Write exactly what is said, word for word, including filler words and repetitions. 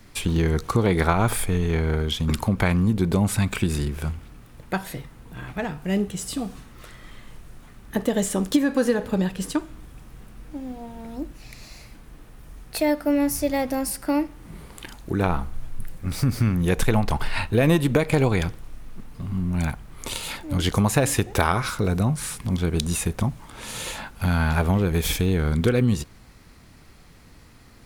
Je suis euh, chorégraphe et euh, j'ai une compagnie de danse inclusive. Parfait. Ah, voilà, voilà une question intéressante. Qui veut poser la première question ? euh, Oui. Tu as commencé la danse quand ? Oula, il y a très longtemps. L'année du baccalauréat. Voilà. Donc j'ai commencé assez tard la danse, donc j'avais dix-sept ans. Euh, avant j'avais fait euh, de la musique.